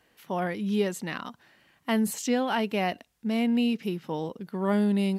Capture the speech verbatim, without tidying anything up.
for years now. And still I get many people groaning